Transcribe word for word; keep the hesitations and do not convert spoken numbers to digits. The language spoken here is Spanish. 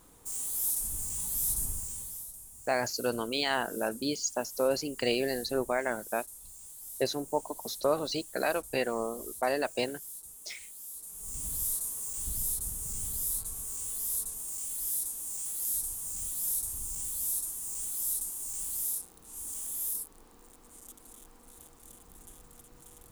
La gastronomía, las vistas, todo es increíble en ese lugar, la verdad. Es un poco costoso, sí, claro, pero vale la pena.